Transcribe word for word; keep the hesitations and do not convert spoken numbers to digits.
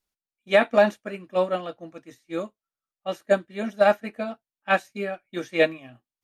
Hi ha plans per incloure en la competició els campions d'Àfrica, Àsia i Oceania.